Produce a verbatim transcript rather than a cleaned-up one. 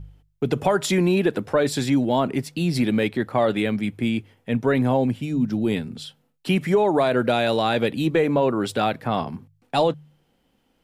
With the parts you need at the prices you want, it's easy to make your car the M V P and bring home huge wins. Keep your ride or die alive at ebay motors dot com. El-